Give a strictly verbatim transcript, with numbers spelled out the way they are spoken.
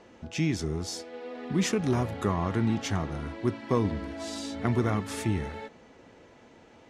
Jesus, we should love God and each other with boldness and without fear.